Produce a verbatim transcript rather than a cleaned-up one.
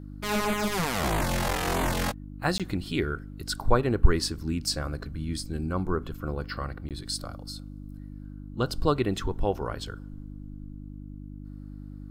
As you can hear, it's quite an abrasive lead sound that could be used in a number of different electronic music styles. Let's plug it into a pulverizer.